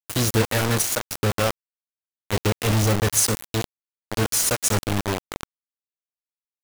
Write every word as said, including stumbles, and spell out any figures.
fils de Ernest Saxe-Weber et de Elisabeth Sophie de Saxe-Weber.